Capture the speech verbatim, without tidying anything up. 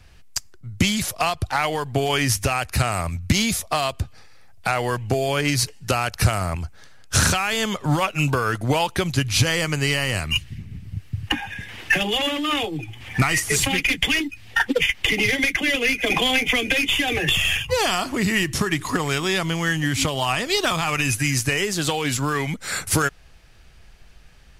beef up our boys dot com. beef up our boys dot com. Chaim Ruttenberg, welcome to J M in the A M. Hello, hello. Nice to if speak. I could please, can you hear me clearly? I'm calling from Beit Shemesh. Yeah, we hear you pretty clearly. I mean, we're in Yerushalayim. You know how it is these days. There's always room for